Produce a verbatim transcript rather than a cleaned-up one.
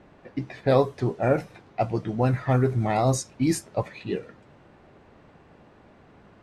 It fell to earth about one hundred miles east of here.